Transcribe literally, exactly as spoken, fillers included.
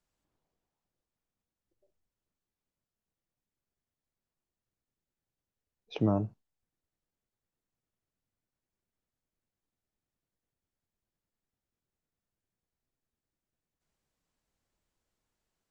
اشمعنى؟